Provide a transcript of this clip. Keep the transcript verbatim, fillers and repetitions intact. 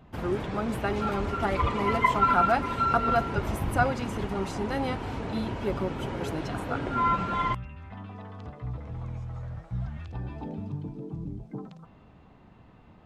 Moim zdaniem mają tutaj najlepszą kawę, a ponadto przez cały dzień serwują śniadanie i pieką przepyszne ciasta.